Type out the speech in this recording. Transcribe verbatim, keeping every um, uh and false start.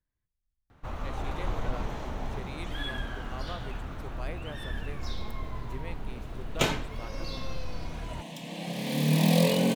Oxygen ਤੱਤ ਸਰੀਰ ਦੀਆਂ ਗੁਹਾਵਾਂ ਵਿੱਚ ਛੁਪਾਏ ਜਾ ਸਕਦੇ ਹਨ, ਜਿਵੇਂ ਕਿ ਦੁੱਧਾਂ ਵਿੱਚ ਪਾਣੀ।